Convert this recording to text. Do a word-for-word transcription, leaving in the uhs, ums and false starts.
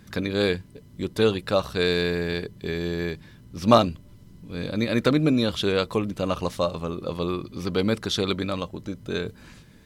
כנראה יותר ייקח אה, אה, זמן. אני, אני תמיד מניח שהכל ניתן להחלפה, אבל, אבל זה באמת קשה לבינה מלאכותית אה,